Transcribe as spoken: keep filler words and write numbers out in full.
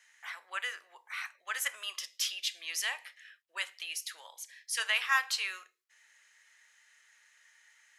what is what does it mean to teach music with these tools? So they had to